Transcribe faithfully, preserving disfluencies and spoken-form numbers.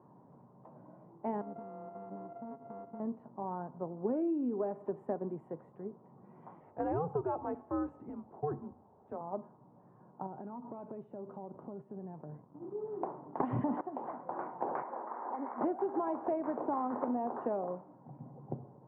and on the way west of seventy-sixth Street. And I also got my first important job, uh, an off-Broadway show called Closer Than Ever. And this is my favorite song from that show.